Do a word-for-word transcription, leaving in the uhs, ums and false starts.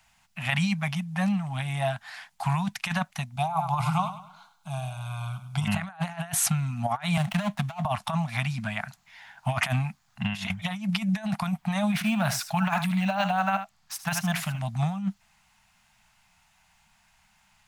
غريبة جدا، وهي كروت كده بتتباع بره، آه مم. بيتعمل عليها رسم معين كده وبتتباع بأرقام غريبة يعني. هو كان شيء مم. غريب جدا، كنت ناوي فيه بس كل واحد يقول لي لا لا لا استثمر في المضمون.